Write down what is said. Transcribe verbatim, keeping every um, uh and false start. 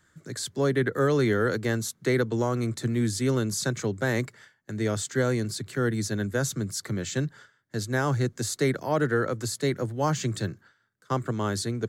exploited earlier against data belonging to New Zealand's central bank and the Australian Securities and Investments Commission, has now hit the state auditor of the state of Washington, compromising the